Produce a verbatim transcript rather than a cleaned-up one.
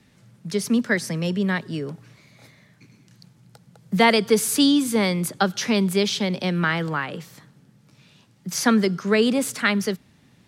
just me personally, maybe not you, that at the seasons of transition in my life, some of the greatest times of